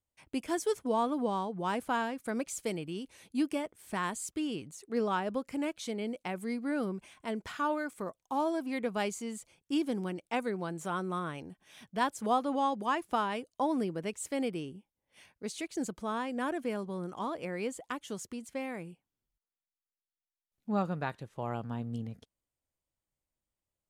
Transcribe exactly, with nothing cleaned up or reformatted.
Because with wall-to-wall Wi-Fi from Xfinity, you get fast speeds, reliable connection in every room, and power for all of your devices, even when everyone's online. That's wall-to-wall Wi-Fi only with Xfinity. Restrictions apply, not available in all areas. Actual speeds vary. Welcome back to Forum. I'm Mina.